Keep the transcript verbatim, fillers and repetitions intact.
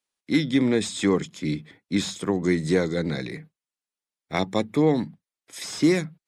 и гимнастерки из строгой диагонали. А потом все